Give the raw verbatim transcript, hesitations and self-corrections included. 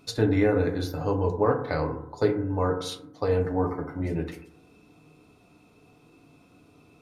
West Indiana is the home of Marktown, Clayton Mark's planned worker community.